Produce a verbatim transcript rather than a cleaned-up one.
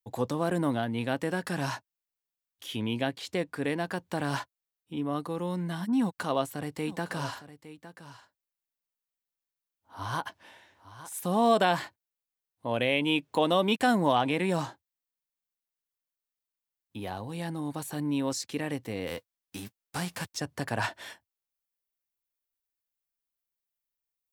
断るのが苦手だから。君が来てくれなかったら今頃何を交わされていたか。あ、そうだ。お礼にこのみかんをあげるよ。八百屋のおばさんに押し切られていっぱい買っちゃったから。